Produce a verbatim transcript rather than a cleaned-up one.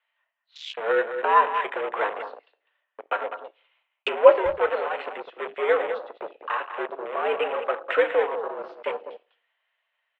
Sure, African granted. But it wasn't for the likes of these Riverians to be after the minding of a criminal mistake.